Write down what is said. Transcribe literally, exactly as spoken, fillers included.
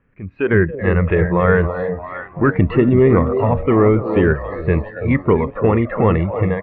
Considered, and I'm Dave Lawrence. We're continuing our Off the Road series since April of twenty twenty, connect